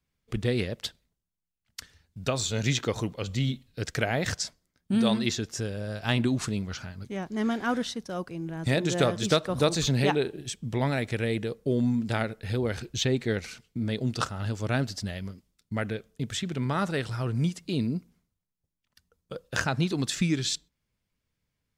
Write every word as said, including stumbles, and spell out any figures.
C O P D hebt, dat is een risicogroep. Als die het krijgt, mm-hmm. dan is het uh, einde oefening waarschijnlijk. Ja, nee, mijn ouders zitten ook inderdaad Hè, in dus dat, dus dat, dat is een hele ja. belangrijke reden om daar heel erg zeker mee om te gaan, heel veel ruimte te nemen. Maar de, in principe de maatregelen houden niet in. Het gaat niet om het virus